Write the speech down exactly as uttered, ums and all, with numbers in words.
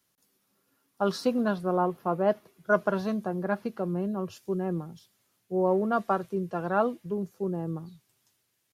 Els signes de l'alfabet representen gràficament els fonemes, o a una part integral d'un fonema.